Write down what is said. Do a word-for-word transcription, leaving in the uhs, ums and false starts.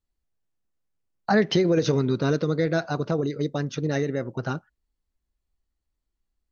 আরে ঠিক বলেছো বন্ধু, তাহলে তোমাকে একটা কথা বলি, ওই পাঁচ ছ দিন আগের ব্যাপার কথা।